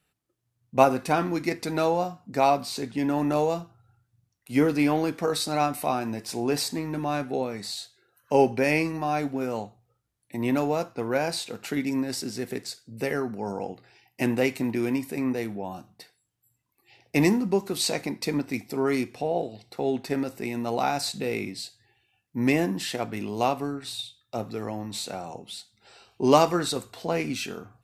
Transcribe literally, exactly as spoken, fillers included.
By the time we get to Noah, God said, you know, Noah, you're the only person that I find that's listening to my voice, obeying my will. And you know what? The rest are treating this as if it's their world and they can do anything they want. And in the book of Second Timothy three, Paul told Timothy, in the last days, men shall be lovers of their own selves, lovers of pleasure